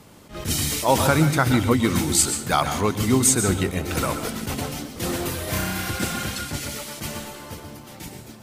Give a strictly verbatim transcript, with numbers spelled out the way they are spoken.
آخرین تحلیل‌های روز در رادیو صدای انقلاب.